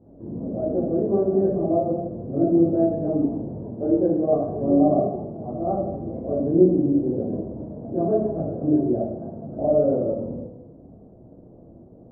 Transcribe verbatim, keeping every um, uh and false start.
अच्छा बड़ी मानते हैं हमारा धन मिलता है कि हम बड़ी का जो हमारा आकाश और जमीन के बीच में करें, यहाँ पर हमने किया और